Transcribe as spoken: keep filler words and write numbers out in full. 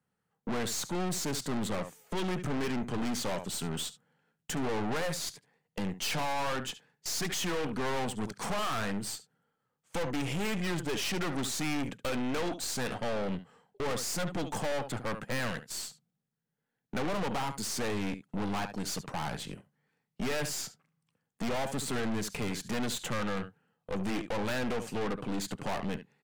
where school systems are fully permitting police officers to arrest and charge six-year-old girls with crimes for behaviors that should have received a note sent home or a simple call to her parents. Now, what I'm about to say will likely surprise you. Yes, the officer in this case, Dennis Turner of the Orlando, Florida Police Department,